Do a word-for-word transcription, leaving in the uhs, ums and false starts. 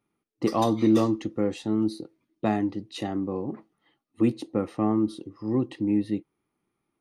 They all belong to Parsons' band Jambo, which performs Root music.